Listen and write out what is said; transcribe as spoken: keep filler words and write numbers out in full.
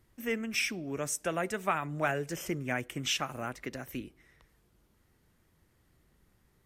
Ddim yn siŵr os dylai dy fam weld y lluniau cyn siarad gyda thi.